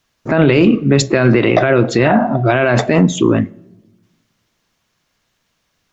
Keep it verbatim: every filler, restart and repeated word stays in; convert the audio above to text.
Stanley beste aldera igarotzea galarazten zuen.